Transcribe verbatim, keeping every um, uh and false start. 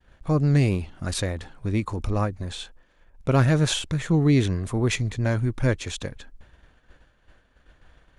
"Pardon me," I said, with equal politeness, "but I have a special reason for wishing to know who purchased it."